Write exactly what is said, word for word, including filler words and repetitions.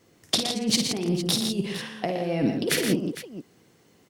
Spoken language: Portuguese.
que a gente tem, que, é, enfim,